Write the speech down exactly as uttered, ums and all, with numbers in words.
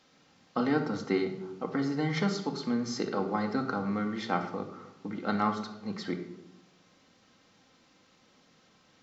Earlier Thursday a presidential spokesman said a wider government reshuffle would be announced next week